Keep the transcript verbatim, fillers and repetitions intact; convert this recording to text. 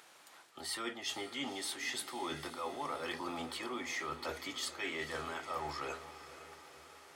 На сегодняшний день не существует договора, регламентирующего тактическое ядерное оружие.